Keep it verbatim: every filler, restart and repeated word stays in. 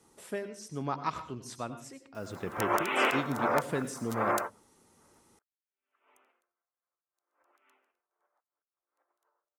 Offense Nummer achtundzwanzig, also der Patriots, gegen die Offense Nummer